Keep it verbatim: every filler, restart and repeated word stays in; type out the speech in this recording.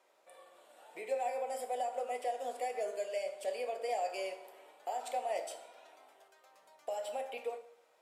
Video में आगे बढ़ने से पहले आप लोग मेरे चैनल को सब्सक्राइब जरूर कर लें। चलिए बढ़ते हैं आगे। आज का मैच पांचवा टी ट्वेंटी